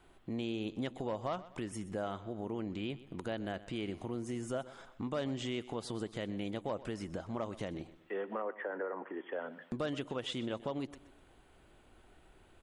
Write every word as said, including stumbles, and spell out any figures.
ni nyakubahwa Perezida w'u Burundi bwana Pierre Nkurunziza. Mbanje kubasuhuza cyane nyakubahwa Perezida, muraho cyane. Yego muraho cyane, baramukije cyane. Mbanje kubashimira kwa mwita